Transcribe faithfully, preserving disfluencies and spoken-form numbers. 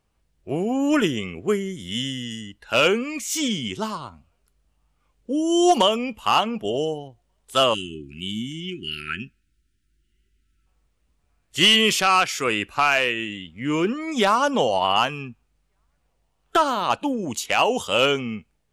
五岭逶迤腾细浪，乌蒙磅礴奏泥丸。金沙水拍云崖暖，大渡桥横